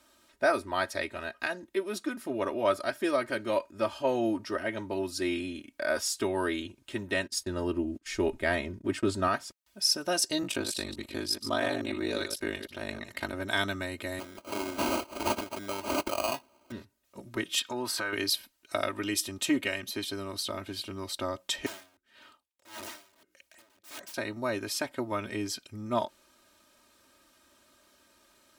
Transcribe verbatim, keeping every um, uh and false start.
That was my take on it, and it was good for what it was. I feel like I got the whole Dragon Ball Z uh, story condensed in a little short game, which was nice. So that's interesting, because my only real experience playing kind of an anime game, hmm. which also is uh, released in two games, Fist of the North Star and Fist of the North Star two. Same way, the second one is not